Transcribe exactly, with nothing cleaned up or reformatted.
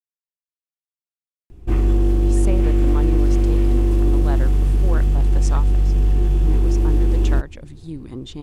We say that the money was taken from the letter before it left this office, and it was under the charge of you and James.